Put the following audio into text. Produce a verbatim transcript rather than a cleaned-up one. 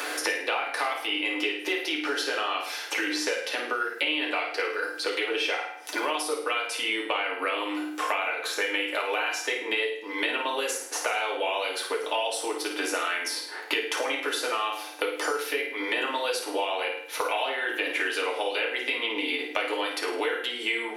Dot Coffee and get fifty percent off through September and October, so give it a shot. And we're also brought to you by Roam Products. They make elastic knit, minimalist style wallets with all sorts of designs. Get twenty percent off the perfect minimalist wallet for all your adventures. It'll hold everything you need by going to where do you